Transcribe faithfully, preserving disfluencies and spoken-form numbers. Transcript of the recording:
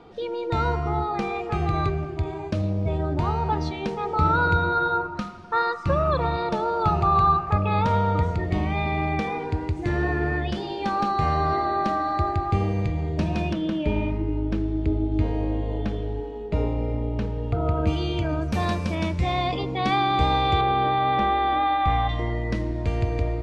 君の声がなんて手を伸ばしても忘れる面影忘れないよ永遠に恋をさせていて